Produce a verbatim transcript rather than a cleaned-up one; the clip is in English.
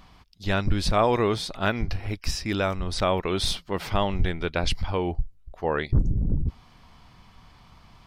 "Yandusaurus" and "Hexilanosaurus" were found in the Dashpo quarry.